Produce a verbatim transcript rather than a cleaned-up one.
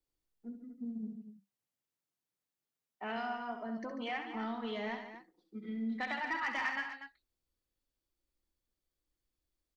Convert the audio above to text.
Mhm. Oh, untung ya, mau ya. Mhm, kadang-kadang ada anak